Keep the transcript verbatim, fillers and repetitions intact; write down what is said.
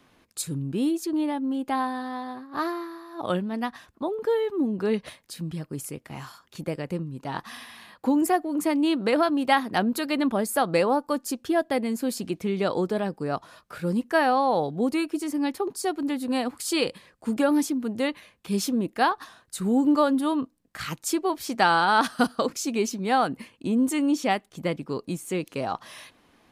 준비 중이랍니다. 아, 얼마나 몽글몽글 준비하고 있을까요? 기대가 됩니다. 공사공사님, 매화입니다. 남쪽에는 벌써 매화꽃이 피었다는 소식이 들려오더라고요. 그러니까요. 모두의 퀴즈 생활 청취자분들 중에 혹시 구경하신 분들 계십니까? 좋은 건 좀 같이 봅시다. 혹시 계시면 인증샷 기다리고 있을게요.